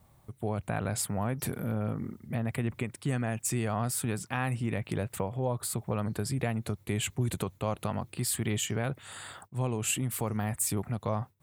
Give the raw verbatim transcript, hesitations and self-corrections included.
portál lesz majd. Ennek egyébként kiemelt célja az, hogy az álhírek, illetve a hoaxok, valamint az irányított és bújtatott tartalmak kiszűrésével valós információknak a